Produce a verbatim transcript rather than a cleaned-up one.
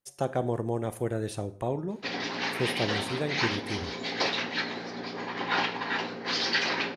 Estaca mormona fuera de São Paulo fue establecida en Curitiba.